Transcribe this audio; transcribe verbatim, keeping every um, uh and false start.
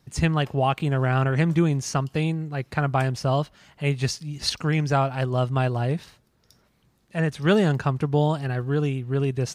it's him like walking around or him doing something like kind of by himself, and he just he screams out, "I love my life." And it's really uncomfortable, and I really, really dis-